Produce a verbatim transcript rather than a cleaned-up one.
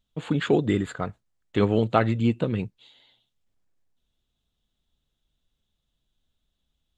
Eu fui em show deles, cara. Tenho vontade de ir também.